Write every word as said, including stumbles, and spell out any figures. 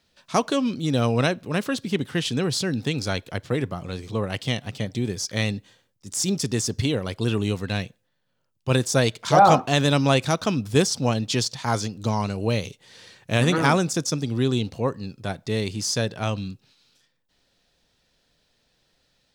How come, you know, when I when I first became a Christian, there were certain things I, I prayed about. I was like, Lord, I can't I can't do this. And it seemed to disappear like literally overnight. But it's like, how yeah. come? And then I'm like, how come this one just hasn't gone away? And I think mm-hmm. Alan said something really important that day. He said, um,